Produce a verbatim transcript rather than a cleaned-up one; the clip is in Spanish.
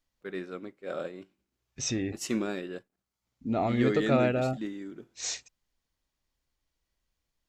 pero eso me quedaba ahí Sí, encima de ella. no, a mí Y me tocaba lloviendo, yo era, sí le di duro.